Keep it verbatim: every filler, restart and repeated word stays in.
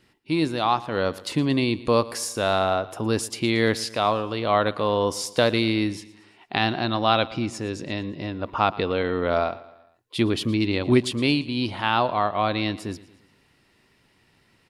He is the author of too many books uh, to list here, scholarly articles, studies, and, and a lot of pieces in, in the popular uh, Jewish media, which may be how our audience is